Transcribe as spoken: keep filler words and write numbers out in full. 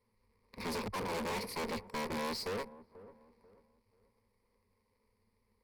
Diese kann man gleichzeitig Prognose